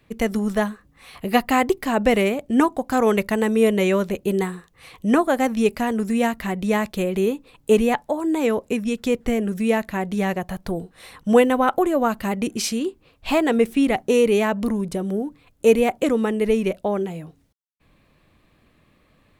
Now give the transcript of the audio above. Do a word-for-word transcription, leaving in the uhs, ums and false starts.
Ite thutha gakandi ka mbere noko karonekana mĩena yothe ĩna no gagathiĩ ka nuthu ya kandi ya kerĩ ĩrĩa onayo ĩthiĩkĩte nuthu ya kandi ya gatatũ. Mwena wa ũrĩo wa kandi ici hena mĩbira ĩrĩ ya mburu njamu ĩrĩa ĩrũmanĩrĩire onayo.